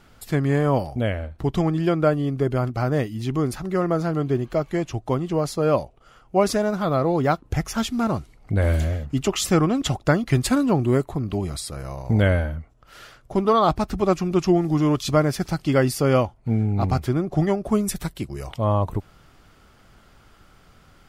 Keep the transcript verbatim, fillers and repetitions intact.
시스템이에요. 네. 보통은 일 년 단위인데 반에 이 집은 삼 개월만 살면 되니까 꽤 조건이 좋았어요. 월세는 하나로 약 백사십만 원. 네. 이쪽 시세로는 적당히 괜찮은 정도의 콘도였어요. 네. 콘도는 아파트보다 좀 더 좋은 구조로 집안에 세탁기가 있어요. 음. 아파트는 공용 코인 세탁기고요. 아, 그렇.